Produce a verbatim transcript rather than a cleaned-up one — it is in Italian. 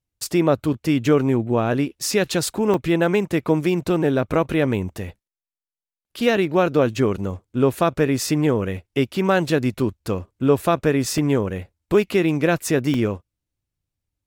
Stima tutti i giorni uguali, sia ciascuno pienamente convinto nella propria mente. Chi ha riguardo al giorno, lo fa per il Signore, e chi mangia di tutto, lo fa per il Signore, poiché ringrazia Dio.